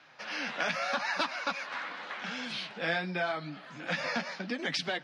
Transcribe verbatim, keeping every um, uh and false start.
And um, I didn't expect